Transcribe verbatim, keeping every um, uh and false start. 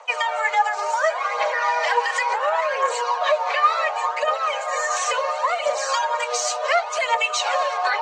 He's not for another month. That was a surprise. Oh my God, you guys, this is so funny. It's so unexpected. I mean,